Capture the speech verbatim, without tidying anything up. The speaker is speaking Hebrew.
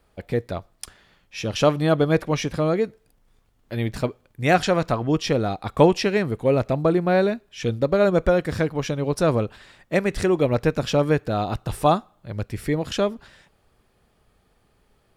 הקטע, שעכשיו נהיה באמת, כמו שהתחלנו להגיד, אני מתחב... נהיה עכשיו התרבות של הקואוצ'רים וכל הטמבלים האלה, שנדבר עליהם בפרק אחר כמו שאני רוצה, אבל הם התחילו גם לתת עכשיו את העטפה, הם עטיפים עכשיו,